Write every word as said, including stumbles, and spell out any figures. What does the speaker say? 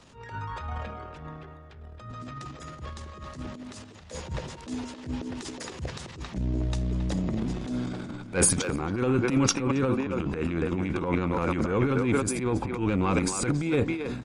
Pesnička nagrada Timoški dijalog dodeljuje drugi program Radio Beograda i Festival kulture mladih Srbije